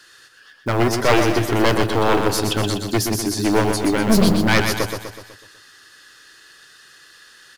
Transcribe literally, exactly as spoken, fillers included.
Now this guy is a different level to all of us in terms of the distances he runs. He runs mad stuff.